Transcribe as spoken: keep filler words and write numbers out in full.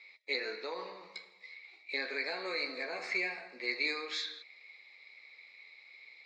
el don, el regalo en gracia de Dios